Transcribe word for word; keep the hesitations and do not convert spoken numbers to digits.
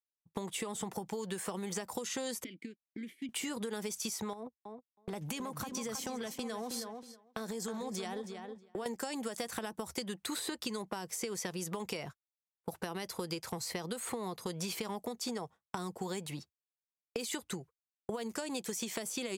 ponctuant son propos de formules accrocheuses telles que le futur de l'investissement, la démocratisation de la finance, un réseau mondial. OneCoin doit être à la portée de tous ceux qui n'ont pas accès aux services bancaires, pour permettre des transferts de fonds entre différents continents à un coût réduit. Et surtout, OneCoin est aussi facile à